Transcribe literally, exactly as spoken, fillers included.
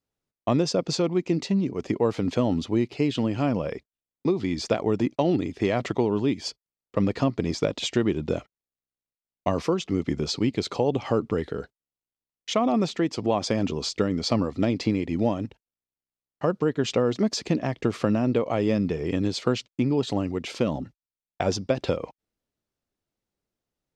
On this episode, we continue with the orphan films we occasionally highlight, movies that were the only theatrical release from the companies that distributed them. Our first movie this week is called Heartbreaker. Shot on the streets of Los Angeles during the summer of nineteen eighty-one, Heartbreaker stars Mexican actor Fernando Allende in his first English-language film, as Beto.